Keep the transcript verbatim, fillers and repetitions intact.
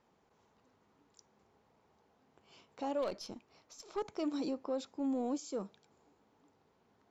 короче сфоткай мою кошку мусю